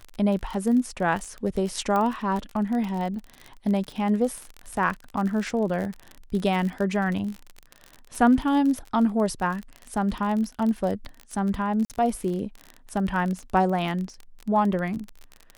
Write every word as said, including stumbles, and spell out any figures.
in a peasant's dress, with a straw hat on her head and a canvas sack on her shoulder, began her journey. Sometimes on horseback, sometimes on foot, sometimes by sea, sometimes by land, wandering.